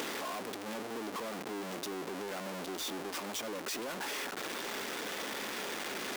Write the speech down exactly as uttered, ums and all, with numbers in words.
από τη γωνιά των τελικών που είναι και υπογεγραμμένη και έχει προφανώς άλλη αξία.